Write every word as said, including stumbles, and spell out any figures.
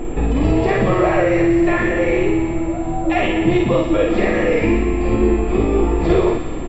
Temporary insanity. Eight people's virginity. Two